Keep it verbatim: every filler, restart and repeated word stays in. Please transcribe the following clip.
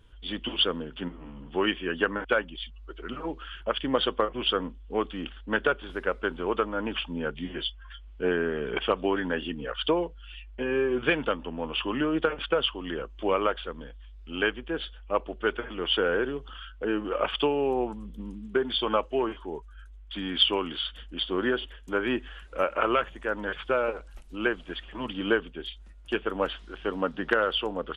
ζητούσαμε την βοήθεια για μετάγγιση του πετρελαίου. Αυτοί μας απαντούσαν ότι μετά τις δεκαπέντε, όταν ανοίξουν οι αντλίες, ε, θα μπορεί να γίνει αυτό. Ε, δεν ήταν το μόνο σχολείο, ήταν εφτά σχολεία που αλλάξαμε λέβητες από πετρέλαιο σε αέριο. Ε, αυτό μπαίνει στον απόϊχο της όλης ιστορίας. Δηλαδή α, αλλάχτηκαν εφτά λέβητες, καινούργιοι λέβητες και θερμα, θερματικά σώματα